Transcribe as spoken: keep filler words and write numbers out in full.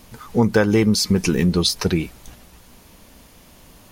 und der Lebensmittelindustrie.